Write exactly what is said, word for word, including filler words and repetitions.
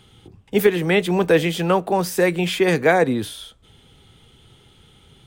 Infelizmente, muita gente não consegue enxergar isso.